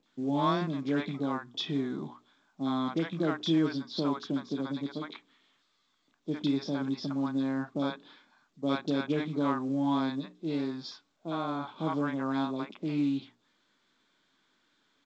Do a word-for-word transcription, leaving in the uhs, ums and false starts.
one and Drakengard two. Uh, Drakengard two isn't so expensive. I think it's like fifty to seventy, somewhere in there. But but uh, Drakengard one is uh, hovering around like eighty,